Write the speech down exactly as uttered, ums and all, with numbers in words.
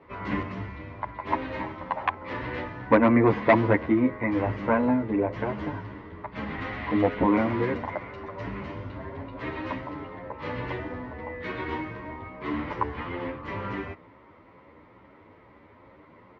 Bueno amigos, estamos aquí en la sala de la casa, como podrán ver.